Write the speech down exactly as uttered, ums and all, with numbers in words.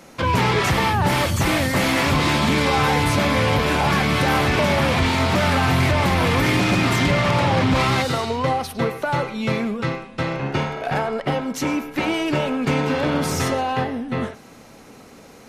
An empty feeling deep inside.